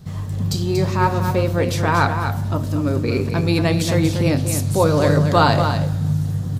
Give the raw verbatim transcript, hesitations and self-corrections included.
Do you have a favorite trap of the movie? I mean, I'm sure you can't spoiler, but